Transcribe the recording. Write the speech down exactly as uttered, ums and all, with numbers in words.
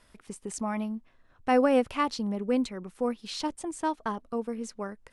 breakfast this morning, by way of catching midwinter before he shuts himself up over his work.